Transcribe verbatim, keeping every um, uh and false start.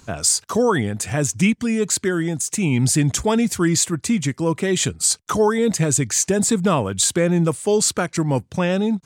Corient has deeply experienced teams in twenty-three strategic locations. Corient has extensive knowledge spanning the full spectrum of planning,